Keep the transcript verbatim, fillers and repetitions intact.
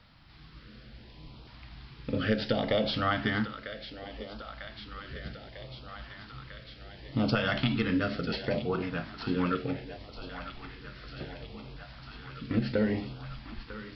Little headstock action right there. I'll tell you, I can't get enough of this fretboard either. It's wonderful. It's dirty.